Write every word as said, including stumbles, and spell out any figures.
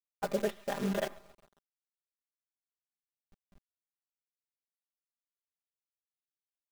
per sempre.